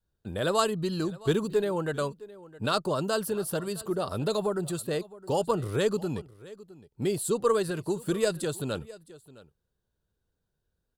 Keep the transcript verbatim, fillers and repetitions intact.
నెలవారీ బిల్లు పెరుగుతూనే ఉండటం, నాకు అందాల్సిన సర్వీస్ కూడా అందకపోవడం చూస్తే కోపం రేగుతుంది. మీ సూపర్వైజర్కు ఫిర్యాదు చేస్తున్నాను.